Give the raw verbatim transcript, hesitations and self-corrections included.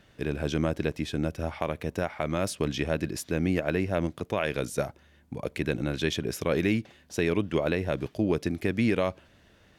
إلى الهجمات التي شنتها حركتا حماس والجهاد الإسلامي عليها من قطاع غزة، مؤكدا أن الجيش الإسرائيلي سيرد عليها بقوة كبيرة